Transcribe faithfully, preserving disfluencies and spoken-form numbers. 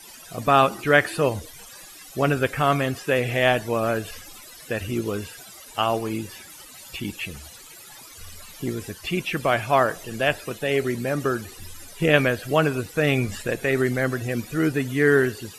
about Drexel, one of the comments they had was that he was always teaching. He was a teacher by heart, and that's what they remembered him as one of the things that they remembered him through the years, is